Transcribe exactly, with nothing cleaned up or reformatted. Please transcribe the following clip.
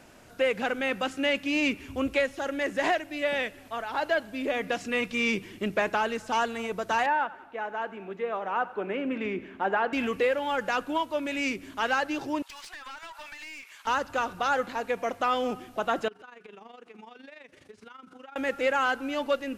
घर में बसने की, उनके सर में जहर भी है और आदत भी है डसने की। इन पैंतालीस साल ने ये बताया कि आजादी मुझे और आपको नहीं मिली, आजादी लुटेरों और डाकुओं को मिली, आजादी खून चूसने वालों को मिली। आज का अखबार उठा के पढ़ता हूं, पता चलता है कि लाहौर के मोहल्ले इस्लामपुरा में तेरह आदमियों को दिन